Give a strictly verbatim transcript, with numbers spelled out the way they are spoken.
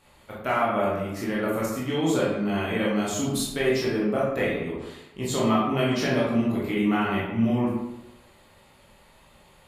trattava di Xylella fastidiosa, una, era una subspecie del batterio. Insomma, una vicenda comunque che rimane molto